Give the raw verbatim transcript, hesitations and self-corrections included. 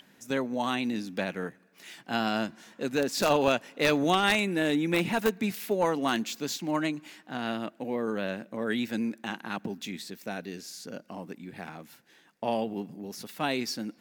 Their wine is better. Uh, the, so uh, uh, wine, uh, you may have it before lunch this morning, uh, or uh, or even uh, apple juice if that is uh, all that you have. All will, will suffice, and